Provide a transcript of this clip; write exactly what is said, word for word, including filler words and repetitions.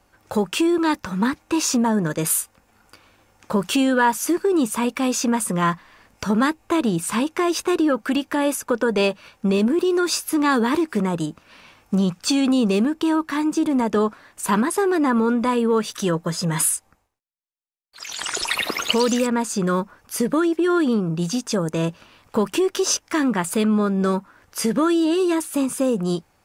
呼吸が止まってしまうのです。呼吸はすぐに再開しますが、止まったり再開したりを繰り返すことで眠りの質が悪くなり、日中に眠気を感じるなど様々な問題を引き起こします。郡山市の坪井病院理事長で呼吸器疾患が専門の坪井英康先生に